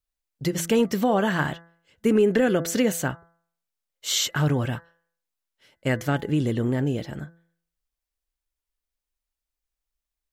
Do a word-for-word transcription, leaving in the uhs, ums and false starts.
Du ska inte vara här. Det är min bröllopsresa. Shh, Aurora. Edvard ville lugna ner henne.